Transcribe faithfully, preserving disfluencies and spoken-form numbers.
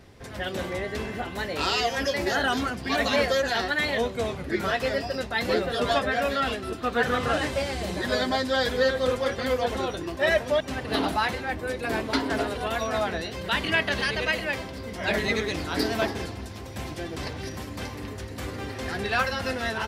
bottle